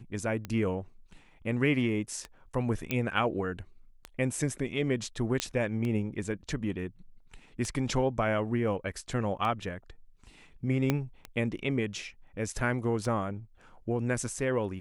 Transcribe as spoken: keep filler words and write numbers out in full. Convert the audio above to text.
is ideal and radiates from within outward, and since the image to which that meaning is attributed is controlled by a real external object, meaning and image, as time goes on, will necessarily